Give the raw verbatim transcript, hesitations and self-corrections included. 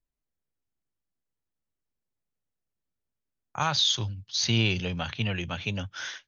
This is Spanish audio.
Ah, su- sí, lo imagino, lo imagino.